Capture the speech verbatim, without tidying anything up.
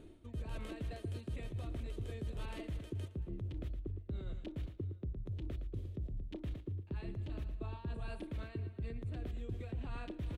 Du kam halt, dass ich Hip-Hop nicht begreif. Alter, was, du hast mein Interview gehabt.